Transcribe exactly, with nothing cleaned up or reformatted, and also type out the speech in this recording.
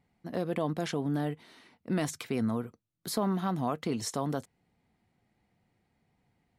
över de personer, mest kvinnor, som han har tillstånd att